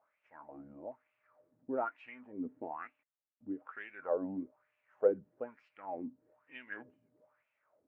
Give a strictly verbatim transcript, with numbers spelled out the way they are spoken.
We're not changing the font. We've created our own Fred Flintstone image.